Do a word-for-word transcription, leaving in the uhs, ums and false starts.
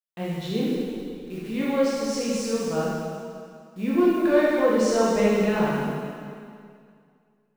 And Jim, if you was to see Silver, you wouldn't go for to sell Bengal.